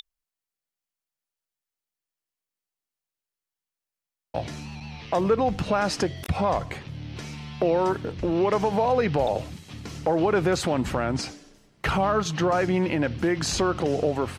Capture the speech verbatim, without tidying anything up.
A little plastic puck. Or what of a volleyball? Or what of this one, friends? Cars driving in a big circle over